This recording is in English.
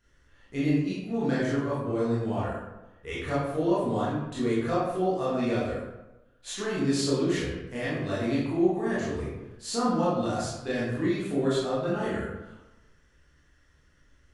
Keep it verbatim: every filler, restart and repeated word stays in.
In an equal measure of boiling water, a cupful of one to a cupful of the other. Strain this solution and, letting it cool gradually, somewhat less than three-fourths of the niter,